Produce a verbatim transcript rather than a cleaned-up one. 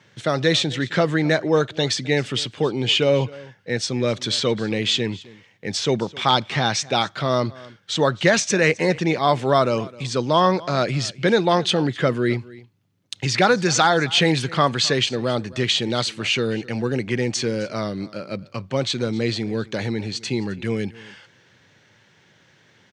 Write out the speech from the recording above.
Foundations Recovery Network, thanks again for supporting the show, and some love to Sober Nation and sober podcast dot com. So our guest today, Anthony Alvarado, he's a long, uh, he's been in long-term recovery. He's got a desire to change the conversation around addiction, that's for sure. And, and we're going to get into um, a, a bunch of the amazing work that him and his team are doing.